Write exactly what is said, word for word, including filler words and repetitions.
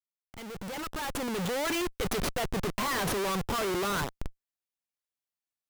And with Democrats in the majority, it's expected to pass along party lines.